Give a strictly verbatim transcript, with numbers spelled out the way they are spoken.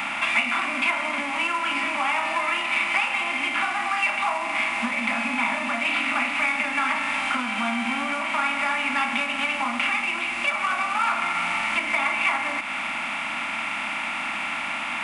I couldn't tell them the real reason why I'm worried. They think it's because I'm Leopold. But it doesn't matter whether she's my friend or not, because when Bruno finds out you're not getting any more tribute, he'll run amok. If that happens...